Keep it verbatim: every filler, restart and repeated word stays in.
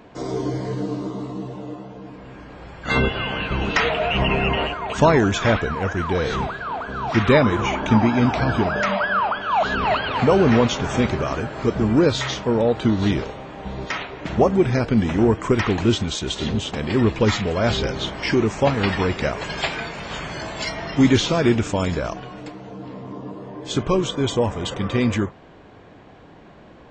Fires happen every day. The damage can be incalculable. No one wants to think about it, but the risks are all too real. What would happen to your critical business systems and irreplaceable assets should a fire break out? We decided to find out. Suppose this office contains your